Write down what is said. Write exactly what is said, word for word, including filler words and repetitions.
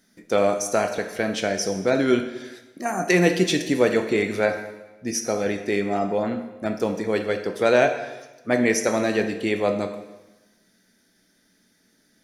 itt a Star Trek franchise-on belül. Hát én egy kicsit ki vagyok égve Discovery témában, nem tudom ti, hogy vagytok vele. Megnéztem a negyedik évadnak